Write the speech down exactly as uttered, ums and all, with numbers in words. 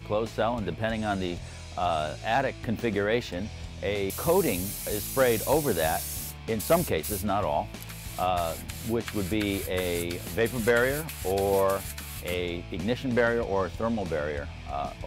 closed cell, and depending on the uh, attic configuration, a coating is sprayed over that, in some cases, not all, uh, which would be a vapor barrier or a ignition barrier or a thermal barrier uh,